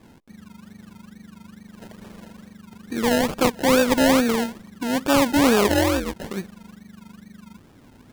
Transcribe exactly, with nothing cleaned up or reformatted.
Да в такое время никого не